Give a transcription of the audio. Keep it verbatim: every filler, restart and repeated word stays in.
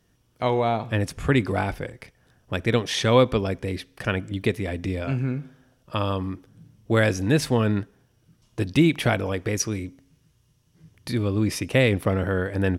Oh, wow. And it's pretty graphic. Like, they don't show it, but, like, they kind of, you get the idea. Mm-hmm. Um, whereas in this one, The Deep tried to, like, basically do a Louis C K in front of her and then